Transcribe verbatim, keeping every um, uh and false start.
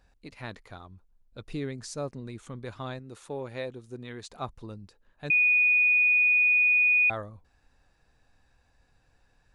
It had come, appearing suddenly from behind the forehead of the nearest upland, and arrow.